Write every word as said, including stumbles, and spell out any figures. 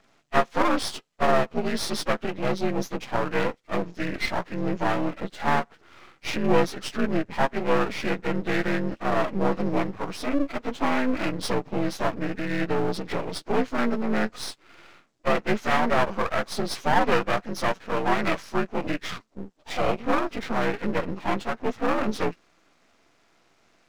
At first, uh, police suspected Leslie was the target of the shockingly violent attack. She was extremely popular. She had been dating uh, more than one person at the time, and so police thought maybe there was a jealous boyfriend in the mix. But they found out her ex's father back in South Carolina frequently tr- called her to try and get in contact with her, and so